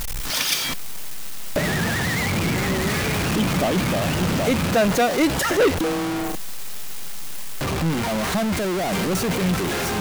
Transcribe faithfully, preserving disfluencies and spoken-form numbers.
ったいったいったんちゃういったいうん、あの反対側に寄せてみてくださ